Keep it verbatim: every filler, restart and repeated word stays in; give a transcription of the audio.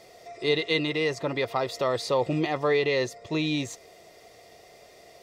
It, and it is going to be a five star. So whomever it is, please